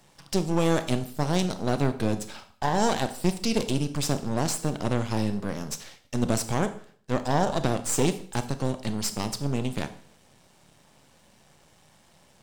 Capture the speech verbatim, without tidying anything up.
activewear, and fine leather goods, all at fifty to eighty percent less than other high-end brands. And the best part? They're all about safe, ethical, and responsible manufacturing.